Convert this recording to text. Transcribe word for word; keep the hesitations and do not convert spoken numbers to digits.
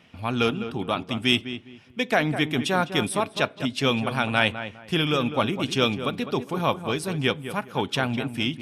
hóa lớn, thủ đoạn tinh vi. Bên cạnh việc kiểm tra kiểm soát chặt thị trường mặt hàng này, thì lực lượng quản lý thị trường vẫn tiếp tục phối hợp với doanh nghiệp phát khẩu trang miễn phí